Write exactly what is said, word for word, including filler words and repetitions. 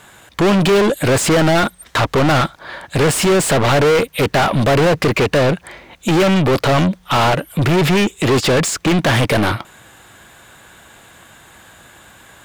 ᱯᱩᱱᱜᱮᱞ ᱨᱟᱥᱤᱭᱟᱱᱟᱜ ᱛᱷᱟᱯᱚᱱᱟᱜ ᱨᱟᱥᱤᱭᱟ ᱥᱟᱵᱷᱟᱨᱮ ᱮᱴᱟᱜ ᱵᱟᱨᱭᱟ ᱠᱨᱤᱠᱮᱴᱟᱨ ᱤᱭᱟᱱ ᱵᱳᱛᱷᱟᱢ ᱟᱨ ᱵᱷᱤ ᱵᱷᱤ ᱨᱤᱪᱟᱨᱰᱥ ᱠᱤᱱ ᱛᱟᱦᱮᱸ ᱠᱟᱱᱟ।